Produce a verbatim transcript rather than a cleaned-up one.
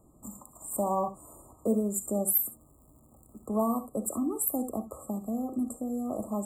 So it is this black, it's almost like a pleather material. It has